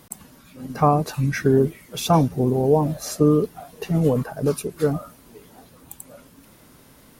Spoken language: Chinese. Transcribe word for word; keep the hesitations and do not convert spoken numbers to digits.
他曾是上普罗旺斯天文台的主任。